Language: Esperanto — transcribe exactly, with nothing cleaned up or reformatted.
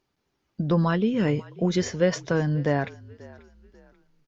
Dum aliaj uzis vestojn der.